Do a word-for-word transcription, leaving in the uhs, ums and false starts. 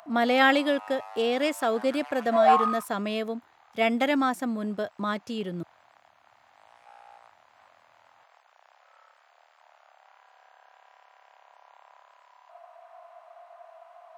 മലയാളികൾക്ക് ഏറെ സൗകര്യപ്രദമായിരുന്ന സമയവും രണ്ടരമാസം മുൻപ് മാറ്റിയിരുന്നു.